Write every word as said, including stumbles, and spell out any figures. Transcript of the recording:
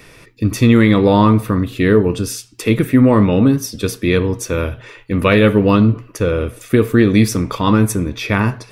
Continuing along from here, we'll just take a few more moments to just be able to invite everyone to feel free to leave some comments in the chat.